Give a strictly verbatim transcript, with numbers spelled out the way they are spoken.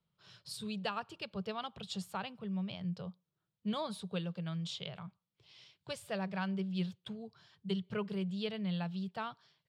sui dati che potevano processare in quel momento, non su quello che non c'era. Questa è la grande virtù del progredire nella vita